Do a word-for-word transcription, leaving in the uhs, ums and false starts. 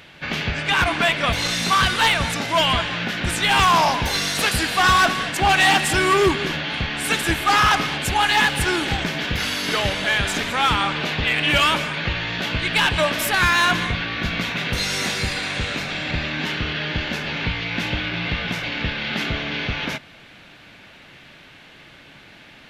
You gotta make a my layup to run. Cause y'all, sixty-five twenty-two, sixty-five twenty-two. Your pants to cry, and you, you got no time.